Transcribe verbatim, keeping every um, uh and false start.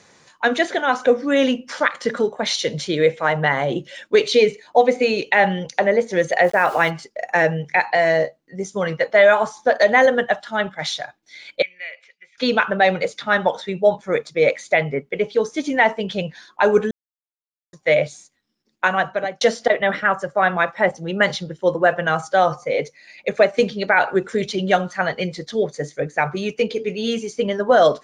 I'm just going to ask a really practical question to you, if I may, which is obviously, um, and Alyssa has, has outlined um, uh, this morning that there are an element of time pressure in that the scheme at the moment is time box. We want for it to be extended. But if you're sitting there thinking, I would love this, and I, but I just don't know how to find my person. We mentioned before the webinar started, if we're thinking about recruiting young talent into Tortoise, for example, you'd think it'd be the easiest thing in the world